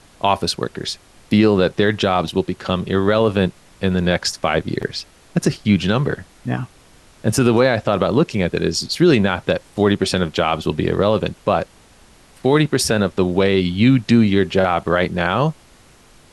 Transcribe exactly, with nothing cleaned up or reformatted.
office workers feel that their jobs will become irrelevant in the next five years. That's a huge number. Yeah. And so the way I thought about looking at it is it's really not that forty percent of jobs will be irrelevant, but forty percent of the way you do your job right now